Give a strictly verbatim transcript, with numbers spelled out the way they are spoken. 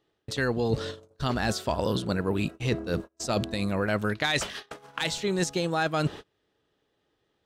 will come as follows whenever we hit the sub thing or whatever. Guys, I stream this game live on